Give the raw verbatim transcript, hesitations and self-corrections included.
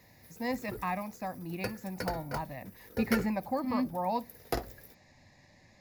business if I don't start meetings until eleven, because in the corporate mm-hmm. world,